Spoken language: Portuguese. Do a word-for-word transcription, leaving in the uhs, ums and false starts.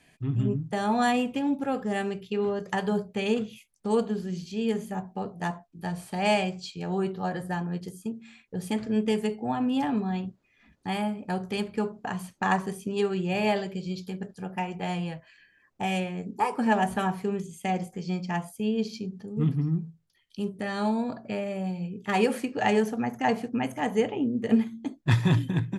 Uhum. Então, aí tem um programa que eu adotei todos os dias, apo- da, das sete a oito horas da noite, assim, eu sento na T V com a minha mãe, né? É o tempo que eu passo, passo, assim, eu e ela, que a gente tem para trocar ideia, é, né, com relação a filmes e séries que a gente assiste e tudo. Uhum. Então, é, aí eu fico, aí eu sou mais, ca- eu fico mais caseira ainda, né?